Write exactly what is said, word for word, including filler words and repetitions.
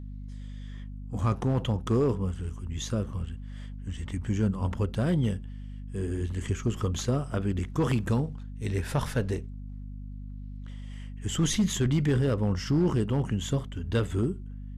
On raconte encore, moi j'ai connu ça quand j'étais plus jeune en Bretagne, euh, quelque chose comme ça, avec les corrigans et les farfadets. Le souci de se libérer avant le jour est donc une sorte d'aveu,